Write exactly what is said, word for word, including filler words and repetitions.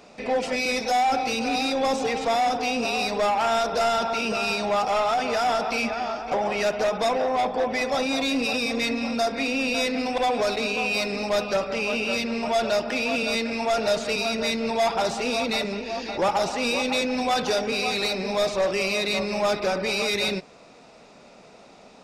في ذاته وصفاته وعاداته وآياته أو يتبرك بغيره من نبي وولي وتقي ونقي ونسيم وحسين وحسين وجميل وصغير وكبير